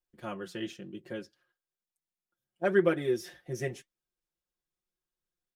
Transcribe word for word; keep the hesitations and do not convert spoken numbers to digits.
the conversation, because everybody is is interested.